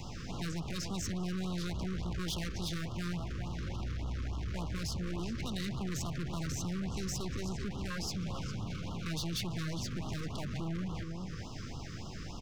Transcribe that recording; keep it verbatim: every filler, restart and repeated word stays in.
Mas na próxima semana já estamos com projetos já para o próximo Olímpia, né? Começar a preparação e tenho certeza que o próximo a gente vai disputar o top um.